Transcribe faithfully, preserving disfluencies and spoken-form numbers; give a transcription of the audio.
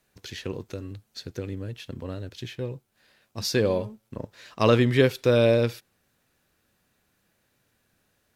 Přišel o ten světelný meč, nebo ne, nepřišel? Asi jo, no. Ale vím, že v té...